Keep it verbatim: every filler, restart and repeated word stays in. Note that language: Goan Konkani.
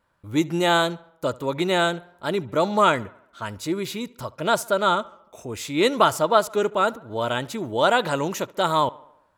विज्ञान, तत्वगिन्यान आनी ब्रह्मांड हांचेविशीं थकनासतना खोशयेन भासाभास करपांत वरांचीं वरां घालोवंक शकतां हांव.